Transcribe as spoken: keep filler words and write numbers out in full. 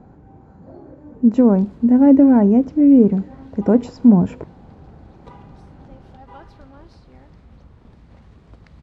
Джой, давай давай, я тебе верю, ты точно сможешь.